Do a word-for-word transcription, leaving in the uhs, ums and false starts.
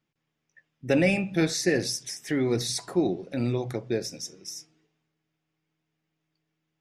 The name persists through a school and local businesses.